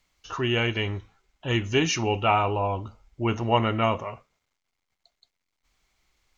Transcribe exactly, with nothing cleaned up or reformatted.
creating a visual dialogue with one another.